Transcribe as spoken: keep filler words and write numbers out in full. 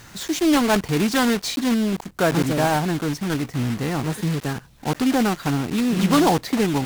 수십 년간 대리전을 치른 국가들이다 맞아요. 하는 그런 생각이 드는데요. 맞습니다. 어떤 변화가 가능해요? 이번에 음. 어떻게 된 건가요?